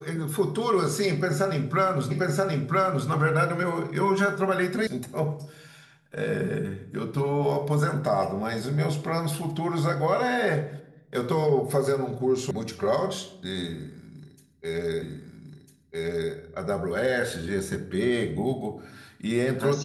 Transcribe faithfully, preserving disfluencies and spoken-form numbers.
no futuro, assim, pensando em planos, pensando em planos, na verdade, o meu, eu já trabalhei três, então é, eu estou aposentado, mas os meus planos futuros agora é, eu estou fazendo um curso multi-cloud de é, é, A W S, G C P, Google, e entre outros